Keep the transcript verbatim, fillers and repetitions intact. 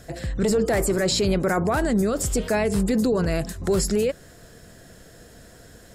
В результате вращения барабана мед стекает в бидоны. После